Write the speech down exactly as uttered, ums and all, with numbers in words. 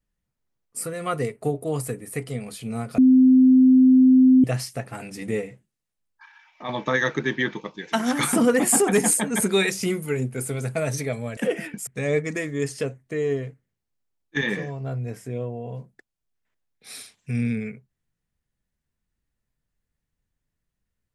それまで高校生で世間を知らなかった出した感じで、あの、大学デビューとかってやつですああ、か？そうです、そうです。すごいシンプルに言ってすみません、話が回り。大学デビューしちゃって、ええ。そうなんですよ。うん。